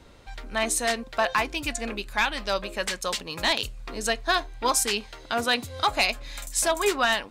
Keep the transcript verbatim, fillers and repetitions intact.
And I said, but I think it's going to be crowded though because it's opening night. He's like, huh, we'll see. I was like, okay. So we went,